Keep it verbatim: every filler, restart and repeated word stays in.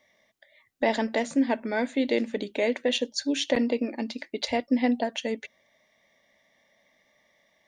Währenddessen hat Murphy den für die Geldwäsche zuständigen Antiquitätenhändler J P